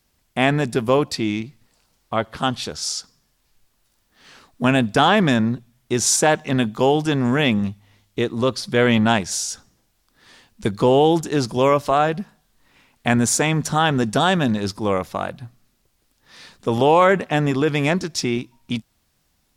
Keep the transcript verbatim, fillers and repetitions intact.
and the devotee are conscious. When a diamond is set in a golden ring, it looks very nice. The gold is glorified, and at the same time, the diamond is glorified. The Lord and the living entity